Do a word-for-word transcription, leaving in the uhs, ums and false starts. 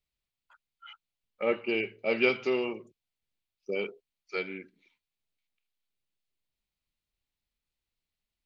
OK, à bientôt. Sa salut.